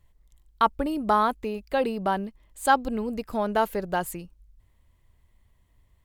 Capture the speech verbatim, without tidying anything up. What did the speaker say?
ਆਪਣੀ ਬਾਂਹ ਤੇ ਘੜੀ ਬੰਨ੍ਹ ਸਭ ਨੂੰ ਦਿਖਾਉਂਦਾ ਫਿਰਦਾ ਸੀ.